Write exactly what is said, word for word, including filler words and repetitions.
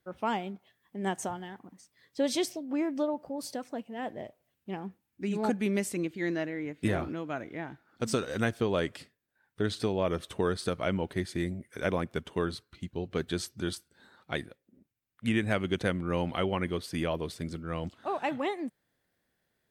find, and that's on Atlas. So it's just weird little cool stuff like that that, you know. That you, you could be missing if you're in that area if you yeah. don't know about it, yeah. That's a, and I feel like there's still a lot of tourist stuff I'm okay seeing. I don't like the tourist people, but just there's, I, you didn't have a good time in Rome. I want to go see all those things in Rome. Oh, I went and